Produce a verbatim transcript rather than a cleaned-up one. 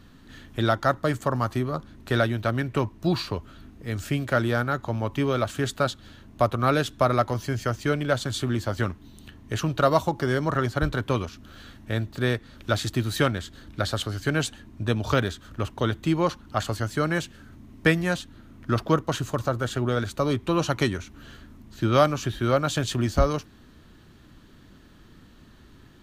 En la carpa informativa que el Ayuntamiento puso en Finca Liana con motivo de las fiestas patronales para la concienciación y la sensibilización. Es un trabajo que debemos realizar entre todos, entre las instituciones, las asociaciones de mujeres, los colectivos, asociaciones, peñas, los cuerpos y fuerzas de seguridad del Estado y todos aquellos ciudadanos y ciudadanas sensibilizados